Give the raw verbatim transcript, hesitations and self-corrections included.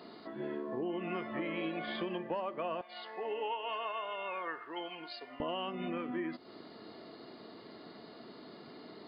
un viņš un bagāts spožums man viss.